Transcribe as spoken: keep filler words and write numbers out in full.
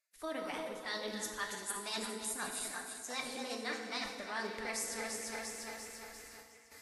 Photograph was found in his pocket by a man himself, so that he may not have the wrong person.